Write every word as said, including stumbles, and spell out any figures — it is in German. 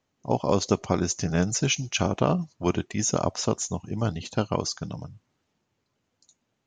Auch aus der palästinensischen Charta wurde dieser Absatz noch immer nicht herausgenommen.